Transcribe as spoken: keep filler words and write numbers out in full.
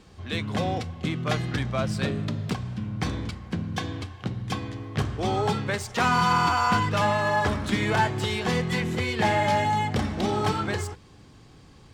Les gros, ils peuvent plus passer. Oh pescador, tu as tiré tes filets. Oh pescador.